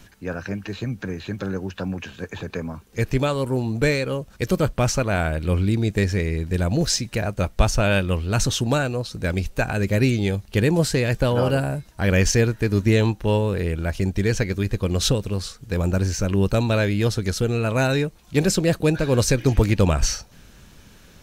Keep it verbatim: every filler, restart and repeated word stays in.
y a la gente siempre siempre le gusta mucho ese, ese tema. Estimado rumbero, esto traspasa la, los límites eh, de la música, traspasa los lazos humanos, de amistad, de cariño. Queremos eh, a esta hora claro. agradecerte tu tiempo, eh, la gentileza que tuviste con nosotros, de mandar ese saludo tan maravilloso que suena en la radio, y en resumidas cuentas conocerte un poquito más.